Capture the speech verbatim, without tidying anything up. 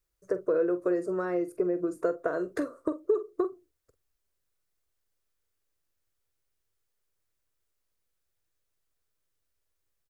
este pueblo, por eso, mae, es que me gusta tanto.